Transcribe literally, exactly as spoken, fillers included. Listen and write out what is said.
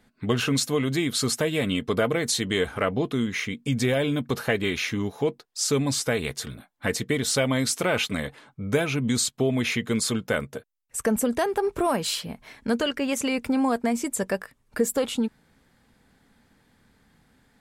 Большинство людей в состоянии подобрать себе работающий, идеально подходящий уход самостоятельно. А теперь самое страшное — даже без помощи консультанта. С консультантом проще, но только если к нему относиться как к источнику.